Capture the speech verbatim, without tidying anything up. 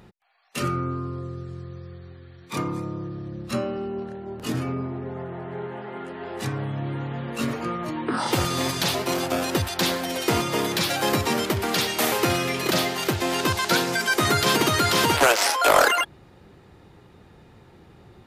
Press start.